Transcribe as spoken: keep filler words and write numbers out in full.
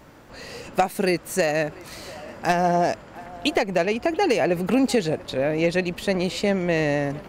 w Afryce i tak dalej, i tak dalej. Ale w gruncie rzeczy, jeżeli przeniesiemy